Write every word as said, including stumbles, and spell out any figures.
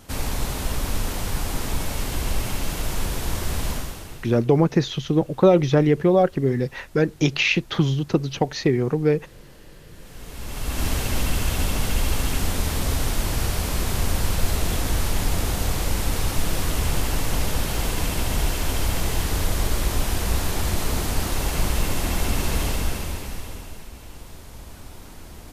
Güzel, domates sosunu o kadar güzel yapıyorlar ki böyle. Ben ekşi tuzlu tadı çok seviyorum ve